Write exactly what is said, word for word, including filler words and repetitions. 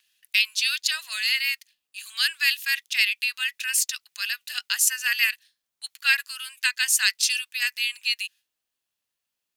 एनजीओच्या वळेरेंत human welfare charitable trust उपलब्ध आसा जाल्यार उपकार करून ताका सातशे रुपया देणगी दी.